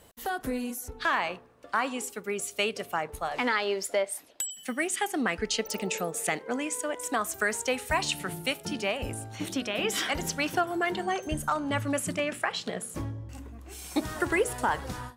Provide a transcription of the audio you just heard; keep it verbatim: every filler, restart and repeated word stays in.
Febreze. Hi, I use Febreze Fade Defy Plug. And I use this. Febreze has a microchip to control scent release, so it smells first day fresh for fifty days. fifty days? And its refill reminder light means I'll never miss a day of freshness. Febreze Plug.